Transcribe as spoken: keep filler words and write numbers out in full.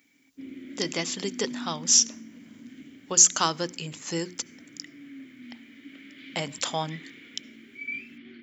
The desolated house was covered in filth and torn